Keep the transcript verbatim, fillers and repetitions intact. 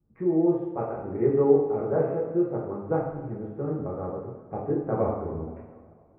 چھُ اوس پتہٕ انگریزو ارداہ شیتھ تہٕ ستونزاہ کہِ ہندوستٲنۍ بغاوتہٕ پتہٕ تباہ کوٚرمُت۔